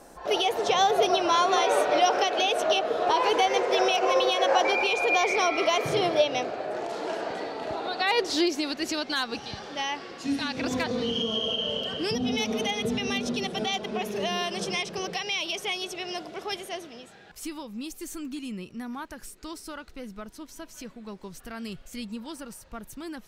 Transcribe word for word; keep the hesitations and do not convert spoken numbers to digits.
Я сначала занималась легкой атлетикой, а когда, например, на меня нападут, я что должна убегать все время. Помогают в жизни вот эти вот навыки? Да. Как? Расскажи. Ну, например, когда на тебя мальчики нападают, ты просто э, начинаешь кулаками, а если они тебе много проходят, сразу вниз. Всего вместе с Ангелиной на матах сто сорок пять борцов со всех уголков страны. Средний возраст спортсменов